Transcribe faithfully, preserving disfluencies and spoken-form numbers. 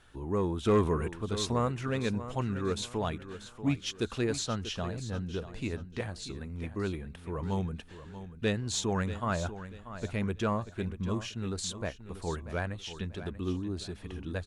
rose over it with a slanting and ponderous flight, reached the clear sunshine and appeared dazzlingly brilliant for a moment, then, soaring higher, became a dark and motionless speck before it vanished into the blue as if it had let